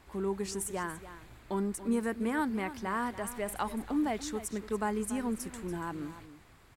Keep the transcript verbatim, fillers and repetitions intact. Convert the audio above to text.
ökologisches Ja. Und mir wird mehr und mehr klar, dass wir es auch im Umweltschutz mit Globalisierung zu tun haben.